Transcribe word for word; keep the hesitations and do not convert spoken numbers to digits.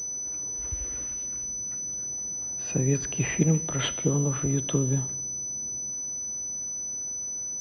советский фильм про шпионов в ютубе